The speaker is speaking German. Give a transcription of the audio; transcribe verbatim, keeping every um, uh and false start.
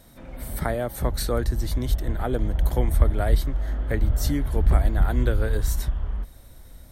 Firefox sollte sich nicht in allem mit Chrome vergleichen, weil die Zielgruppe eine andere ist.